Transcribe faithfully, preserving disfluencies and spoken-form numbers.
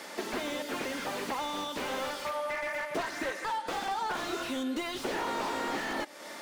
Watch this. Unconditional.